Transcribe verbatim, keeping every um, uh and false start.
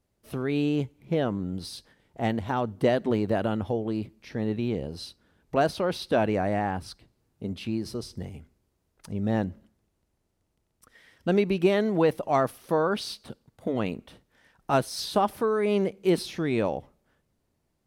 three hymns and how deadly that unholy Trinity is. Bless our study, I ask, in Jesus' name. Amen. Let me begin with our first point. A suffering Israel